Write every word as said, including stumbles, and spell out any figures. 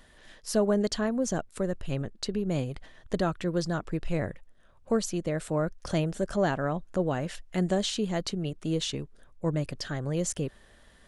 So when the time was up for the payment to be made, the doctor was not prepared. Horsey therefore claimed the collateral, the wife, and thus she had to meet the issue, or make a timely escape.